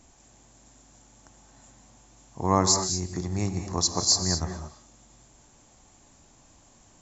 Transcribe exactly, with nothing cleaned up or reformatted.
уральские пельмени про спортсменов